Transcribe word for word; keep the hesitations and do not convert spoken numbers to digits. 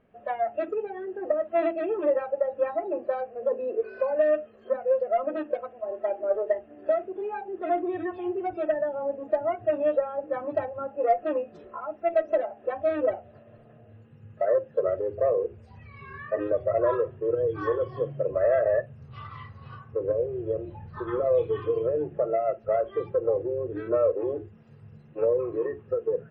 इसी दौरान तो बात करने के लिए हमने राबता किया है मुमताज मजहबी स्कॉलर जावेद गहामदी साहब हमारे साथ मौजूद है। बहुत शुक्रिया, आपने समझ लिया अपना पेन की वजह दादा गहामदी साहब। कहिएगा इस्लामी तालीमात की रहते में आपका तबसरा क्या कहेंगे? शायद सुना देता हूँ। अल्लाह ताला ने सूरह यूनुस में फरमाया है तो वही अल्लाह व बिजुर्रन फला काशिफ लहू इल्ला हू वही